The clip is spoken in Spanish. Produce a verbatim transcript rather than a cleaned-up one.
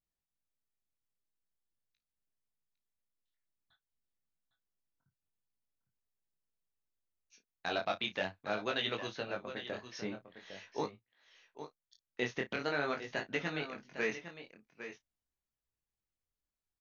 A la papita. Ah, bueno, yo lo uso en la papita, sí. U- u- este, perdóname, Martita, déjame, res-